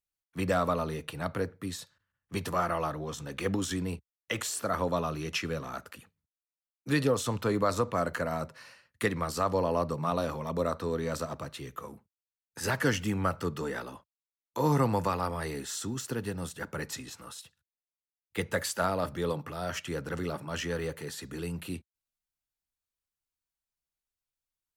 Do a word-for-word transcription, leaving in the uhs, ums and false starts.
Vydávala lieky na predpis, vytvárala rôzne gebuziny, extrahovala liečivé látky. Videl som to iba zo párkrát, keď ma zavolala do malého laboratória za apatiekou. Za každým ma to dojalo. Ohromovala ma jej sústredenosť a precíznosť. Keď tak stála v bielom plášti a drvila v mažiari akési bylinky,